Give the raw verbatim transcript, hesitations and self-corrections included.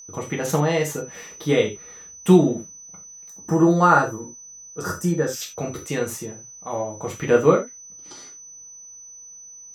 A conspiração é essa, que é, tu, por um lado, retiras competência ao conspirador,